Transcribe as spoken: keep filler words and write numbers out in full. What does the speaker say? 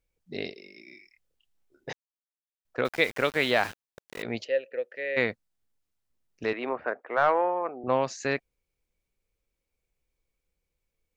Eh, creo que, creo que ya. Eh, Michelle, creo que le dimos al clavo. No sé